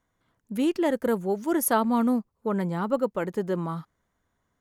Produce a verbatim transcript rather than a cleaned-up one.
வீட்ல இருக்குற ஒவ்வொரு சாமானும் உன்ன ஞாபகப்படுத்துதும்மா.